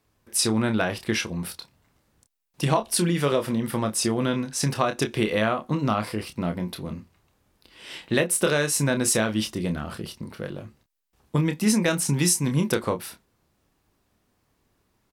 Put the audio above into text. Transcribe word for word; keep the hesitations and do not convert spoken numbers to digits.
Aktionen leicht geschrumpft. Die Hauptzulieferer von Informationen sind heute P R- und Nachrichtenagenturen. Letztere sind eine sehr wichtige Nachrichtenquelle. Und mit diesem ganzen Wissen im Hinterkopf